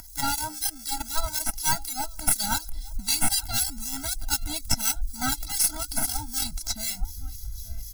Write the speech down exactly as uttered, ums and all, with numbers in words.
गर्भावस्थाक बेसीकाल भ्रूणक अपेक्षा मातृ स्रोत सँ होइत छै।